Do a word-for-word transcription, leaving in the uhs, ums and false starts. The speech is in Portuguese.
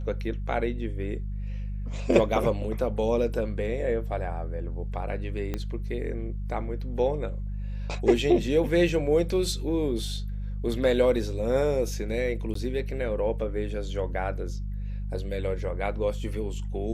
com aquilo, parei de ver. Jogava muita bola também, aí eu falei, ah, velho, vou parar de ver isso porque não tá muito bom, não. Hoje em dia eu vejo muitos os, os melhores lances, né? Inclusive aqui na Europa vejo as jogadas, as melhores jogadas, gosto de ver os gols.